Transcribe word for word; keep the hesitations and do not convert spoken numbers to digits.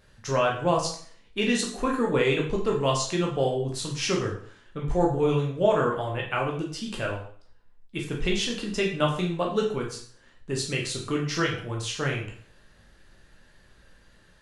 Dried rusk. It is a quicker way to put the rusk in a bowl with some sugar and pour boiling water on it out of the tea kettle. If the patient can take nothing but liquids, this makes a good drink when strained.